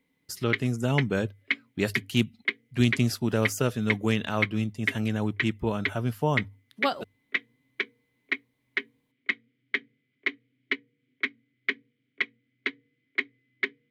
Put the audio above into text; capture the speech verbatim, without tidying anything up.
slow things down, but we have to keep doing things with ourselves, you know, going out, doing things, hanging out with people and having fun. What?